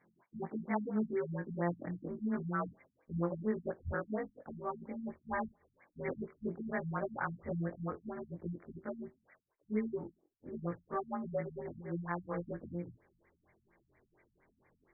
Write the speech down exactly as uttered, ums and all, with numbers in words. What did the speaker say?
What is happening here with this and thinking about what is the purpose of working with Christ, where it's speaking of what is up to what what one of the people we we were struggling with it, we have work with it.